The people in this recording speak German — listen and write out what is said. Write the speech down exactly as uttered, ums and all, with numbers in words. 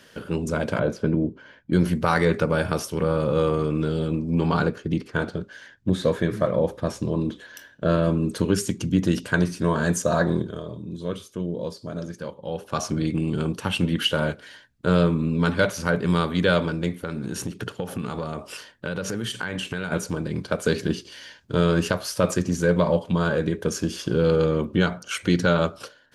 Seite, als wenn du irgendwie Bargeld dabei hast oder äh, eine normale Kreditkarte. Musst du auf jeden Fall aufpassen. Und ähm, Touristikgebiete, ich kann nicht dir nur eins sagen, ähm, solltest du aus meiner Sicht auch aufpassen wegen ähm, Taschendiebstahl. Ähm, man hört es halt immer wieder, man denkt, man ist nicht betroffen, aber äh, das erwischt einen schneller, als man denkt, tatsächlich. Äh, ich habe es tatsächlich selber auch mal erlebt, dass ich äh, ja später